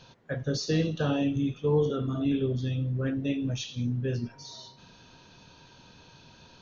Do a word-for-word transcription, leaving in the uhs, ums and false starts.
At the same time, he closed a money-losing vending machine business.